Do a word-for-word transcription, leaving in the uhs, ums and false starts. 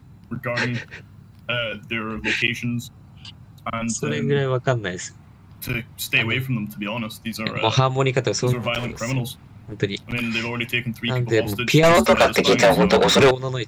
regarding uh, their locations. And, それぐらいわかんないです。To stay away from them, to be honest. These are, uh, these are violent criminals. I mean, they've already taken three people hostage. ピアノとかって聞いたら本当恐れおののい